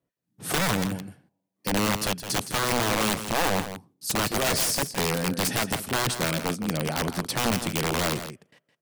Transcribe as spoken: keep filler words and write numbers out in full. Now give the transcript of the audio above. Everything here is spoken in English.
phone in order to, to find my way through, so I could just sit there and just have the flashlight. I was, you know, I was determined to get it right.